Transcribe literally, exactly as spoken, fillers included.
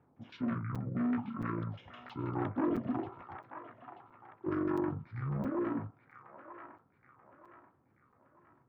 So you live in Santa Barbara, and you are